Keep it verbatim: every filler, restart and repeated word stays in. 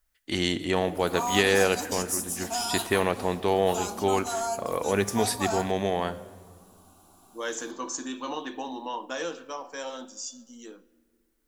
et, et on boit de la bière, et puis on joue des jeux de société en attendant, on rigole. Euh, honnêtement, c'est des bons moments, hein. Ouais, c'est c'est des- vraiment des bons moments. D'ailleurs, je vais en faire un d'ici. euh,